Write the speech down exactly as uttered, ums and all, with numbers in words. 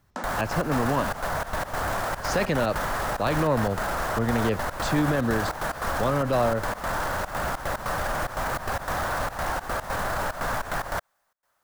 That's hut number one. Second up, like normal, we're going to give two members one hundred dollars